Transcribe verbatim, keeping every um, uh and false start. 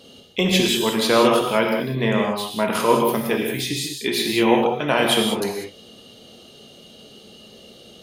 Inches worden zelden gebruikt in het Nederlands, maar de grootte van televisies is hierop een uitzondering.